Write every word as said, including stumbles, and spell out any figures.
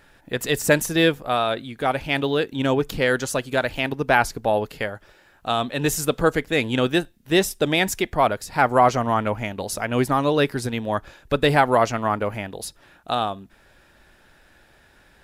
It's it's sensitive. Uh, you got to handle it, you know, with care, just like you got to handle the basketball with care. Um, and this is the perfect thing. You know, this, this the Manscaped products have Rajon Rondo handles. I know he's not on the Lakers anymore, but they have Rajon Rondo handles. Um,